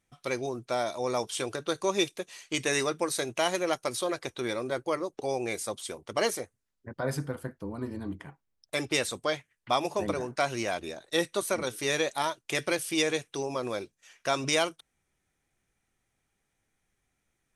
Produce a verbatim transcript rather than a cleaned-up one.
pregunta o la opción que tú escogiste y te digo el porcentaje de las personas que estuvieron de acuerdo con esa opción. ¿Te parece? Me parece perfecto, buena dinámica. Empiezo, pues. Vamos con Venga. preguntas diarias. Esto se refiere a ¿qué prefieres tú, Manuel? ¿Cambiar